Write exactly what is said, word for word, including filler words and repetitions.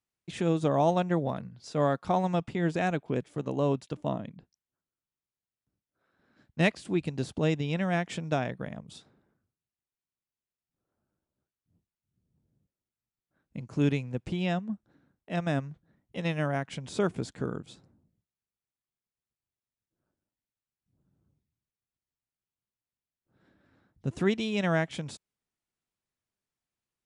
ratios are all under one, so our column appears adequate for the loads defined. Next, we can display the interaction diagrams, including the P M, M M, and interaction surface curves. The three D interaction